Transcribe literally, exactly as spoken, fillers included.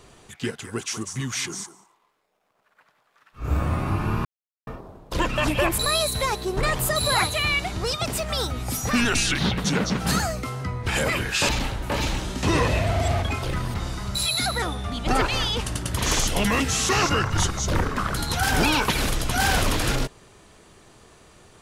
Get retribution. Here comes Maya's back and not so black. Leave it to me. Piercing death. Perish. Shinobu, leave it to me. Summon servant.